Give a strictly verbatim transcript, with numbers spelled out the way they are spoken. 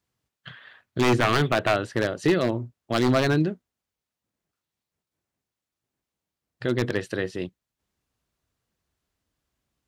Le estaban empatados, creo, ¿sí? ¿O, o alguien va ganando? Creo que tres tres, sí.